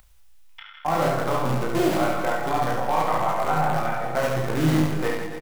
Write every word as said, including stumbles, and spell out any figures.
arvestada tasumise kuupäev peaks langema palgapäeva lähedale, et vältida liigide tekkimist.